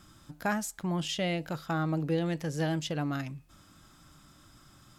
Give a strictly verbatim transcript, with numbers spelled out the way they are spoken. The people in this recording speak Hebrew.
כעס כמו שככה מגבירים את הזרם של המים.